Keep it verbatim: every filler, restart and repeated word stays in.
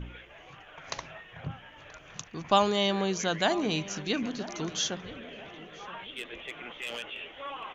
Выполняемые задания, и тебе будет лучше.